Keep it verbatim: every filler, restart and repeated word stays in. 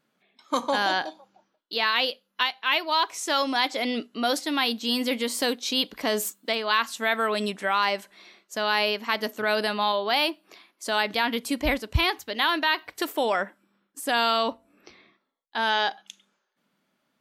Uh, yeah, I, I, I walk so much, and most of my jeans are just so cheap because they last forever when you drive. So I've had to throw them all away. So I'm down to two pairs of pants, but now I'm back to four. So, uh,